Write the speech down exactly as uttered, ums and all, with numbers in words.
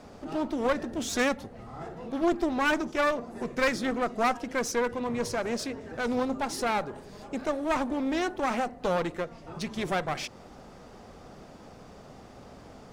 um vírgula oito por cento. Muito mais do que o, o três vírgula quatro por cento que cresceu a economia cearense é, no ano passado. Então, o argumento, a retórica de que vai baixar